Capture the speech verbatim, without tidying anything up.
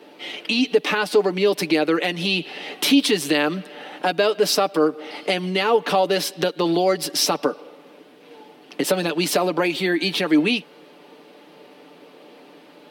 eat the Passover meal together, and he teaches them about the supper, and now call this the, the Lord's Supper. It's something that we celebrate here each and every week.